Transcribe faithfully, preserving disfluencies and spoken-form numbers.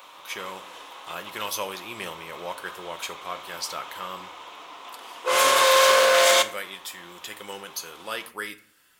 show. Uh, you can also always email me at walker at the walk show podcast dot com. If you like the show, I invite you to take a moment to like, rate,